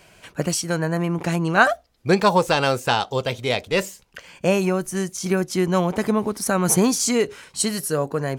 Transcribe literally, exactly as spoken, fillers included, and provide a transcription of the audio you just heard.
私の斜め向かいには文化放送アナウンサー太田秀明です。えー、腰痛治療中の大竹誠さんも先週手術を行い